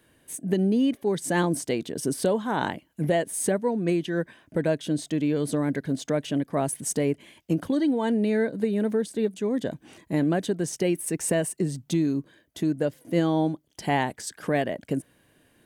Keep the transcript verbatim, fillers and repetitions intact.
The need for sound stages is so high that several major production studios are under construction across the state, including one near the University of Georgia. And much of the state's success is due to the film tax credit.